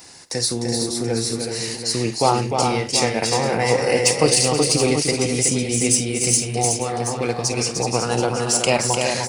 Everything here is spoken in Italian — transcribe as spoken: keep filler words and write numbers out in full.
Su, su, su, sui quanti eccetera, no? E, e poi ci sono tutti quegli effetti visivi che si, che si muovono, no? Quelle cose che si muovono nello schermo